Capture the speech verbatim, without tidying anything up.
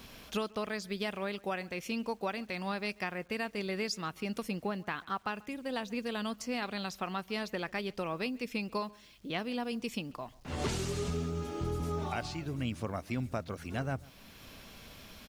Metro Torres Villarroel cuarenta y cinco cuarenta y nueve, carretera de Ledesma ciento cincuenta. A partir de las diez de la noche abren las farmacias de la calle Toro veinticinco y Ávila veinticinco. Ha sido una información patrocinada